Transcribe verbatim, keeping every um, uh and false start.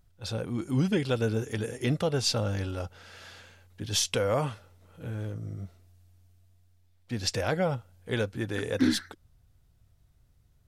Altså udvikler det, eller ændrer det sig, eller bliver det større? Øhm, bliver det stærkere, eller bliver det, er det...